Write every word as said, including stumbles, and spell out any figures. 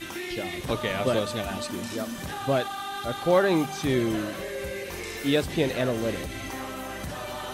job. Okay, that's but, what I was going to ask you. Yep. But according to E S P N Analytics,